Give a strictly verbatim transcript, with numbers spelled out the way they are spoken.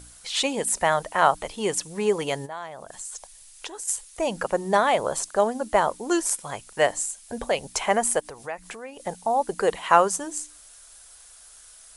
She has found out that he is really a nihilist. Just think of a nihilist going about loose like this and playing tennis at the rectory and all the good houses.